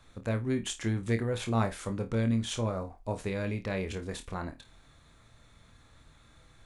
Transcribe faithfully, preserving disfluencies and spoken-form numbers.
but their roots drew vigorous life from the burning soil of the early days of this planet.